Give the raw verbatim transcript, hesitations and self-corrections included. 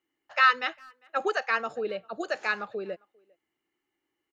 การไหมเอาผู้จัดการมาคุยเลยเอาผู้จัดการมาคุยเลย